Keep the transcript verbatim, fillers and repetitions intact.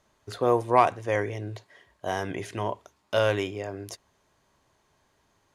twelve right at the very end, um, if not early. Um,